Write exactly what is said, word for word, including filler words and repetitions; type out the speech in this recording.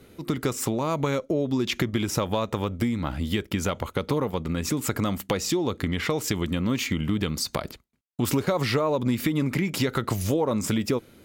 Только слабое облачко белесоватого дыма, едкий запах которого доносился к нам в поселок и мешал сегодня ночью людям спать. Услыхав жалобный Фенин крик, я как ворон слетел